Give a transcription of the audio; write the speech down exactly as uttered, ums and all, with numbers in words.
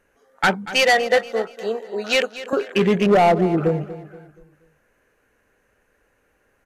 அத்திறந்த தூக்கின் உயிர்க்கு இறுதியாகிவிடும்.